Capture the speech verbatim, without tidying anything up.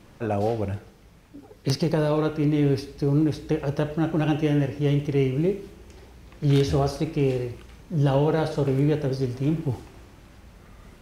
la obra. Es que cada obra tiene este, un, este, una, una cantidad de energía increíble y eso hace que la obra sobrevive a través del tiempo.